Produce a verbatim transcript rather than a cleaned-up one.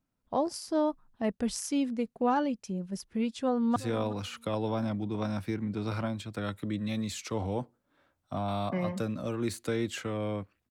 Also, I perceive the quality of a spiritual mind. Škálovania, budovania firmy do zahraničia tak akoby není z čoho. A, mm. a ten early stage uh,